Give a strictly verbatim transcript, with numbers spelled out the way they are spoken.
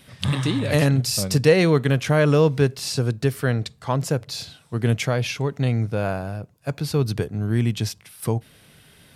Indeed. Actually. And today we're going to try a little bit of a different concept. We're going to try shortening the episodes a bit and really just focus